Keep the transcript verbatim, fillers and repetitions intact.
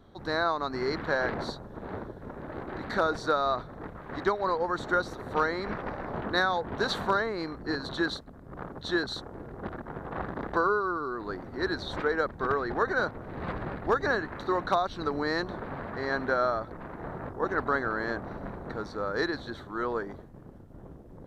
down on the apex because uh, you don't want to overstress the frame. Now this frame is just just burly. It is straight up burly. We're gonna we're gonna throw caution to the wind, and uh, we're gonna bring her in because uh, it is just really